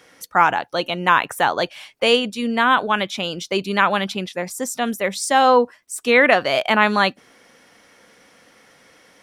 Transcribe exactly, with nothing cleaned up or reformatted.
product, like, and not excel. Like, they do not want to change. They do not want to change their systems. They're so scared of it. And I'm like,